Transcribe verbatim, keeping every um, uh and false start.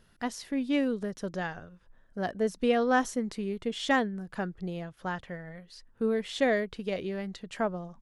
As for you, little dove, let this be a lesson to you to shun the company of flatterers, who are sure to get you into trouble.